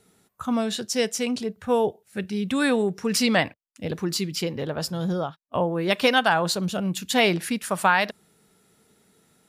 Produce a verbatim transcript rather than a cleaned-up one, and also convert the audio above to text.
kommer jo så til at tænke lidt på, fordi du er jo politimand, eller politibetjent, eller hvad sådan noget hedder. Og jeg kender dig jo som sådan en total fit for fight.